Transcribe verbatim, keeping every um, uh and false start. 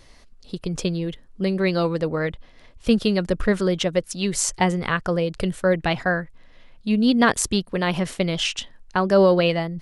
he continued, lingering over the word, thinking of the privilege of its use as an accolade conferred by her. You need not speak when I have finished. I'll go away then.